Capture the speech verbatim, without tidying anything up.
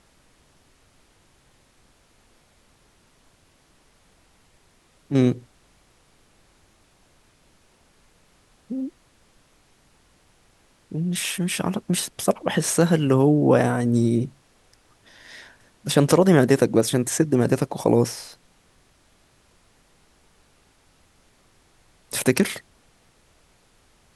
امم. مش مش عارف، مش بصراحة بحسها اللي هو يعني عشان تراضي معدتك، بس عشان تسد معدتك وخلاص. تفتكر؟